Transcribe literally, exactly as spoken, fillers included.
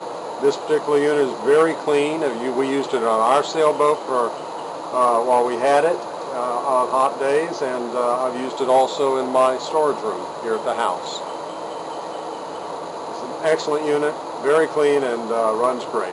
This particular unit is very clean. We used it on our sailboat for uh, while we had it uh, on hot days, and uh, I've used it also in my storage room here at the house. It's an excellent unit, very clean, and uh, runs great.